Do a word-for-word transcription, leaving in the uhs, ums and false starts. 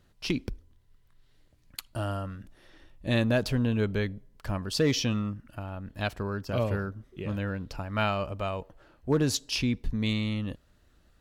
cheap. Um, and that turned into a big conversation um, afterwards, after oh, yeah. when they were in timeout, about what does cheap mean?